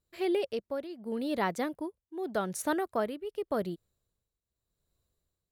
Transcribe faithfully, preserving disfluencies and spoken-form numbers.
ହେଲେ ଏପରି ଗୁଣୀ ରାଜାଙ୍କୁ ମୁଁ ଦଂଶନ କରିବି କିପରି?